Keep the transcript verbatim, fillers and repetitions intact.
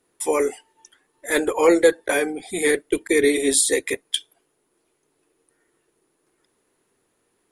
fall, and all that time he had to carry his jacket.